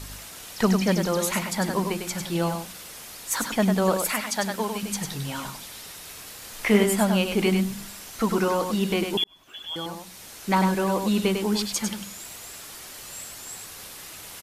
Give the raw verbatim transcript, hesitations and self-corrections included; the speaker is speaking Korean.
동편도 사천오백 척이요 서편도 사천오백 척이며 그 성의 들은 북으로 이백오십 척이요 남으로 이백오십 척